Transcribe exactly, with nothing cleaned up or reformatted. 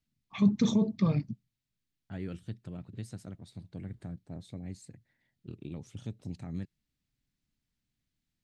حط خطة. ايوه الخطه بقى، كنت لسه اسالك اصلا، كنت اقول لك انت انت اصلا عايز لو في خطه انت عامل.